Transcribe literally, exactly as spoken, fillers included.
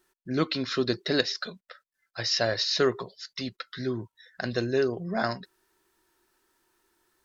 Looking through the telescope, I saw a circle of deep blue and a little round.